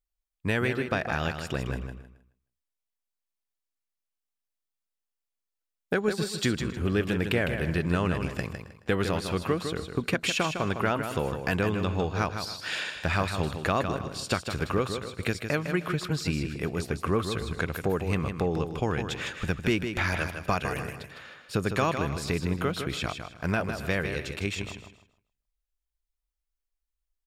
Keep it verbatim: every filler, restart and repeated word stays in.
Narrated by Alex Lehman. There was a student who lived in the garret and didn't own anything. There was also a grocer who kept shop on the ground floor and owned the whole house. The household goblin stuck to the grocer because every Christmas Eve it was the grocer who could afford him a bowl of porridge with a big pat of butter in it. So the goblin stayed in the grocery shop, and that was very educational.